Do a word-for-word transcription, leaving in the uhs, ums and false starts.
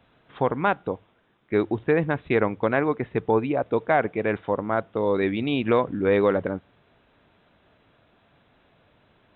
formato, que ustedes nacieron con algo que se podía tocar, que era el formato de vinilo, luego la trans